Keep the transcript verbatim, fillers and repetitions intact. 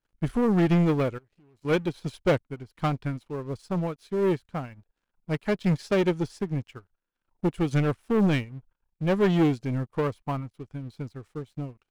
Before reading the letter, he was led to suspect that its contents were of a somewhat serious kind by catching sight of the signature, which was in her full name, never used in her correspondence with him since her first note.